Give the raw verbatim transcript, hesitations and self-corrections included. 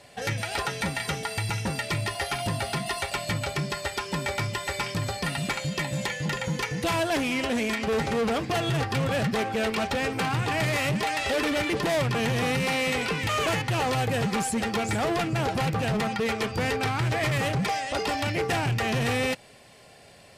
தூக்குவம் பல்ல கூட தைக்க மாட்டேன் நானே ஒரு வண்டி போனே பக்காவாக கிசிங் பண்ண ஒன்னா பார்க்க வந்து நிற்பேன் நானே பத்து மணி தானே